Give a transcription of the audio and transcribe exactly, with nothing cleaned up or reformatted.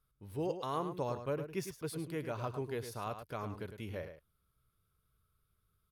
وہ عام طور پر کس قسم کے گاہکوں کے ساتھ کام کرتی ہے؟